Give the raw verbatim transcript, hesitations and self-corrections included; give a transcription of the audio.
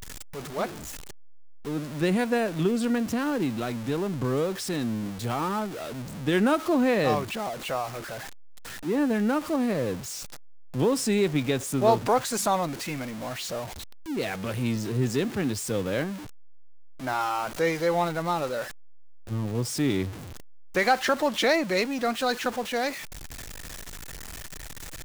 With what? They have that loser mentality, like Dylan Brooks and Ja. They're knuckleheads. Oh, Ja, Ja, okay. Yeah, they're knuckleheads. We'll see if he gets to well, the... Well, Brooks is not on the team anymore, so... Yeah, but he's his imprint is still there. Nah, they, they wanted him out of there. Oh, we'll see. They got Triple J, baby. Don't you like Triple J?